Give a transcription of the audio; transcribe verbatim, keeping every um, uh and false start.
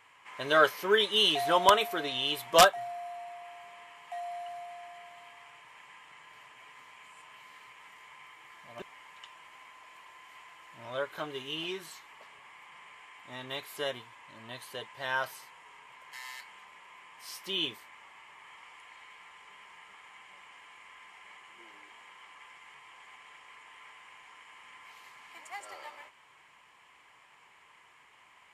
And there are three E's. No money for the E's, but well, there come the E's. And Nick said and Nick said pass. Steve. Contestant number